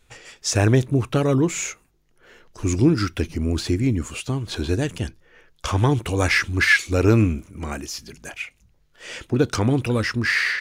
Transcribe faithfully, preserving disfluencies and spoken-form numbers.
Sermet Muhtar Alus, Kuzguncurt'taki Musevi nüfustan söz ederken kamantolaşmışların mahallesidir der. Burada kamantolaşmış